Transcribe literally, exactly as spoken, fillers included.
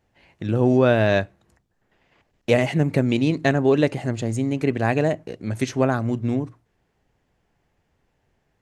اللي هو يعني احنا مكملين، انا بقول لك احنا مش عايزين نجري بالعجله، مفيش ولا عمود نور.